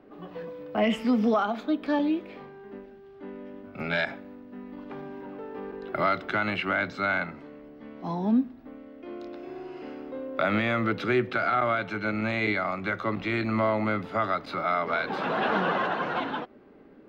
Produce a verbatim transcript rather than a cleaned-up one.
Weißt du, wo Afrika liegt? Nee. Aber es kann nicht weit sein. Warum? Bei mir im Betrieb, da arbeitet ein Neger und der kommt jeden Morgen mit dem Fahrrad zur Arbeit.